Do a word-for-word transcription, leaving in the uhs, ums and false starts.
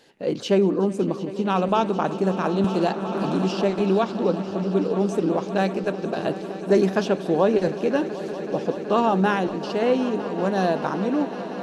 الشاي والقرنفل مخلوطين على بعض، وبعد كده اتعلمت لا اجيب الشاي لوحده واجيب حبوب القرنفل لوحدها كده، بتبقى زي خشب صغير كده، واحطها مع الشاي وانا بعمله